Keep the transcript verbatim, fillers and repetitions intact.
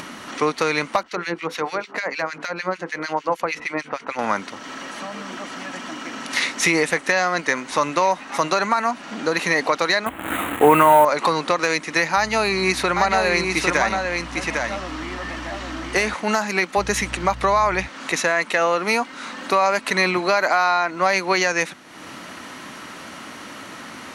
Producto del impacto, el vehículo se vuelca y lamentablemente tenemos dos fallecimientos hasta el momento. ¿Son dos señores extranjeros? Sí, efectivamente, son dos, son dos hermanos de origen ecuatoriano. Uno, el conductor de veintitrés años y su hermana de veintisiete años. Es una de las hipótesis más probables que se hayan quedado dormidos, toda vez que en el lugar ah, no hay huellas de